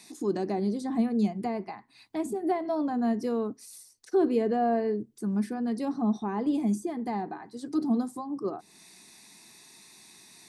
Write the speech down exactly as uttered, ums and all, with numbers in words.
腐的感觉，就是很有年代感。但现在弄的呢，就特别的怎么说呢，就很华丽、很现代吧，就是不同的风格。